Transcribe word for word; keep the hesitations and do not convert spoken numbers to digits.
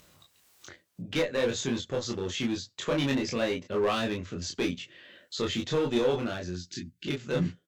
get there as soon as possible. She was twenty minutes late arriving for the speech, so she told the organisers to give them